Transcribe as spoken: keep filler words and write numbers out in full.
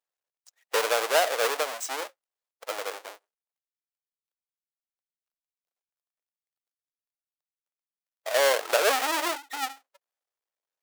الغردقة قريبة من سيوة ولا بعيدة؟ اه لا